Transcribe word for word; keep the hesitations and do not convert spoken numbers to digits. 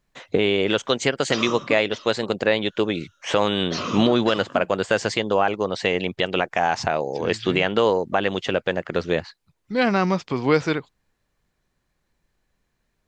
Eh, los conciertos en vivo que hay los puedes encontrar en YouTube y son muy buenos para cuando estás haciendo algo, no sé, limpiando la casa o Sí, sí. estudiando, vale mucho la pena que los veas. Mira, nada más, pues voy a hacer